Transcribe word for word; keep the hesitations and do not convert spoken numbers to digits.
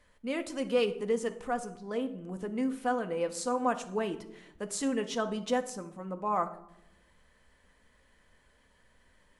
near to the gate that is at present laden with a new felony of so much weight that soon it shall be jetsam from the bark.